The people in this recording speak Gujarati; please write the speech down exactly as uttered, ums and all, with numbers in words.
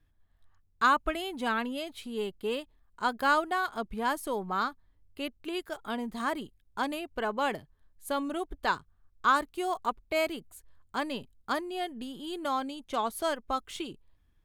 આપણે જાણીએ છીએ કે, અગાઉના અભ્યાસોમાં, કેટલીક અણધારી અને પ્રબળ, સમરુપતા આર્કીયોપ્ટેરિક્સ અને અન્ય ડીઈનોની ચોસર પક્ષી.